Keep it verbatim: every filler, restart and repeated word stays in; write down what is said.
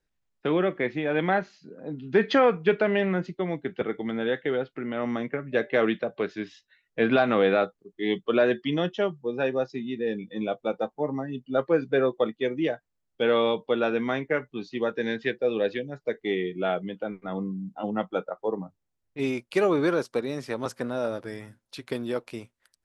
Seguro que sí. Además, de hecho, yo también así como que te recomendaría que veas primero Minecraft, ya que ahorita pues es, es la novedad, porque pues la de Pinocho, pues ahí va a seguir en, en la plataforma y la puedes ver cualquier día, pero pues la de Minecraft pues sí va a tener cierta duración hasta que la metan a un, a una plataforma. Y quiero vivir la experiencia, más que nada, de Chicken Jockey.